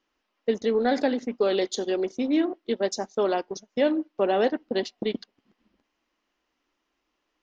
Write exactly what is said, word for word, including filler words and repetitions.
El tribunal calificó el hecho de homicidio y rechazó la acusación por haber prescrito.